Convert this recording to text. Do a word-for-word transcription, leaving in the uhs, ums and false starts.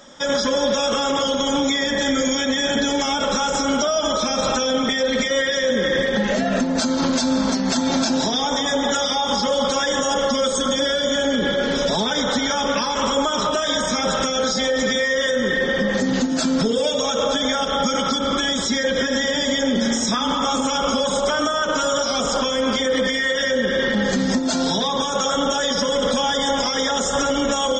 Жолдаған ұлың едім өнердің арқасында хақтан берген. Хан енді ақ жолдайлап көсілейін, ай тұяп арғымақтай сақтар желген. Болат тұяп бүркіттей серпілейін, самбаса қос қанаты аспан керген. Абадандай жортайын ай астында